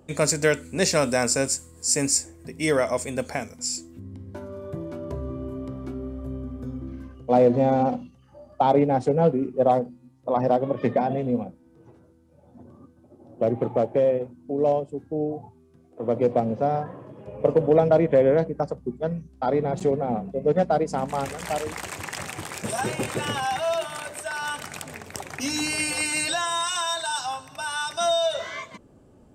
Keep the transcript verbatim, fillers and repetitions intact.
considered national dances since the era of independence. Lahirnya tari nasional di era setelah era kemerdekaan ini, Mas. Dari berbagai pulau, suku, berbagai bangsa, perkumpulan tari daerah kita sebutkan tari nasional. Contohnya tari saman, tari